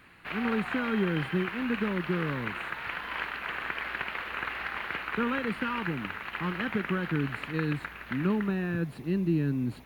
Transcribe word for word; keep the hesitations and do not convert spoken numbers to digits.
Emily Salyers, the Indigo Girls. Their latest album on Epic Records is Nomads, Indians,